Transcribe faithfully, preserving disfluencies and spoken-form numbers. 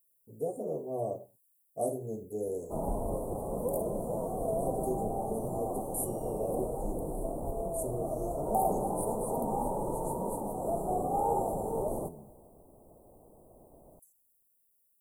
だからまあ、ある面で、ある程度の闇があっても数が悪いっていう、それは言い方っていうのは、